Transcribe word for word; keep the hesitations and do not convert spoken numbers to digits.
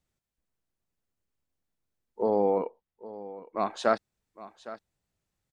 O, o, no, ya, no, ya